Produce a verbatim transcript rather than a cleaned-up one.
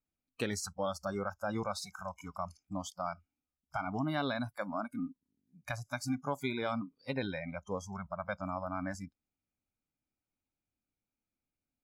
kelissä puolestaan jyrähtää Jurassic Rock, joka nostaa tänä vuonna jälleen ehkä ainakin käsittääkseni profiiliaan edelleen ja tuo suurimpana vetona olenaan esiin.